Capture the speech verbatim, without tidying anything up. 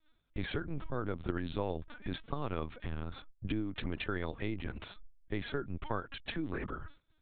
A certain part of the result is thought of as due to material agents, a certain part to labor.